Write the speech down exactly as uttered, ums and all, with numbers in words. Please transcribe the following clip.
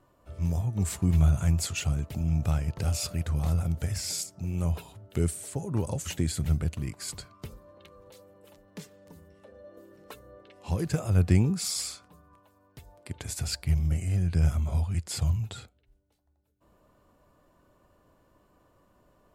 morgen früh mal einzuschalten bei Das Ritual, am besten noch bevor du aufstehst und im Bett liegst. Heute allerdings gibt es das Gemälde am Horizont.